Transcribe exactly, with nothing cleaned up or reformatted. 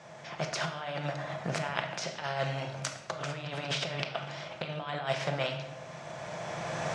a time that um, God really, really showed up in my life for me.